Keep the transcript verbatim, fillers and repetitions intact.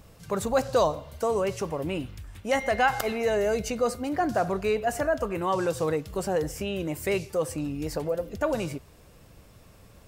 Por supuesto, todo hecho por mí. Y hasta acá el video de hoy, chicos. Me encanta porque hace rato que no hablo sobre cosas del cine, efectos y eso. Bueno, está buenísimo.